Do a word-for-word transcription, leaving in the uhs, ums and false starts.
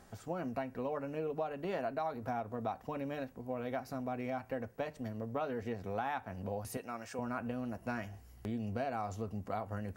I swim, thank the Lord I knew what I did. I doggy paddled for about twenty minutes before they got somebody out there to fetch me, and my brother's just laughing, boy, sitting on the shore not doing a thing. You can bet I was looking out for a new